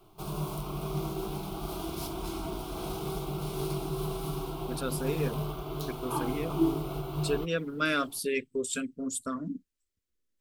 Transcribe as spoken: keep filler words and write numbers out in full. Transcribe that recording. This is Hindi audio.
अच्छा सही है, फिर तो सही है। चलिए मैं आपसे एक क्वेश्चन पूछता हूँ।